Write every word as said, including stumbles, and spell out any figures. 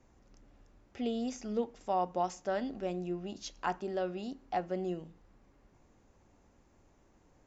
please look for Boston when you reach Artillery Avenue